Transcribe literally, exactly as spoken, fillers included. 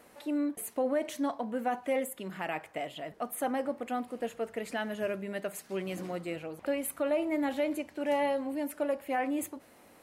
takim społeczno-obywatelskim charakterze. Od samego początku też podkreślamy, że robimy to wspólnie z młodzieżą. To jest kolejne narzędzie, które, mówiąc kolekwialnie, jest po